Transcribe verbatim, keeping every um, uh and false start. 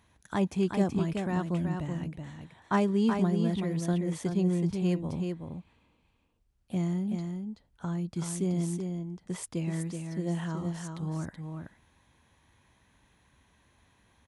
I take I up take my traveling, my traveling bag. bag. I leave, I my, leave letters my letters on the sitting room table. table. And, and I descend, I descend the, stairs the stairs to the house, to the house door. door.